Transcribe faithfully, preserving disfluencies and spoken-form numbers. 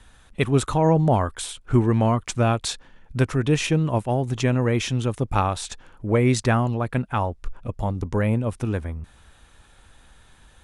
It was Karl Marx who remarked that the tradition of all the generations of the past weighs down like an Alp upon the brain of the living.